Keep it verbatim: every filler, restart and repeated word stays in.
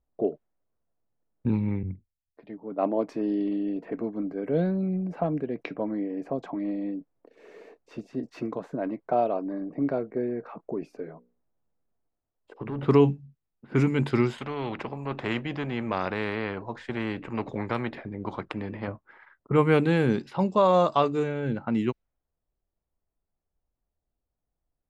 음, 그리고 나머지 대부분들은 사람들의 규범에 의해서 정해진 것은 아닐까라는 생각을 갖고 있어요. 저도 들어, 들으면 들을수록 조금 더 데이비드님 말에 확실히 좀 더 공감이 되는 것 같기는 해요. 그러면은 성과 악은 한 이